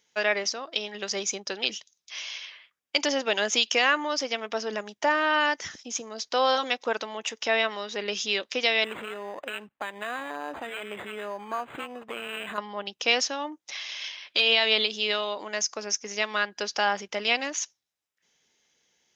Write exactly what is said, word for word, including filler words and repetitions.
lograr eso en los seiscientos mil. Entonces, bueno, así quedamos, ella me pasó la mitad, hicimos todo, me acuerdo mucho que habíamos elegido, que ella había elegido empanadas, había elegido muffins de jamón y queso, eh, había elegido unas cosas que se llaman tostadas italianas.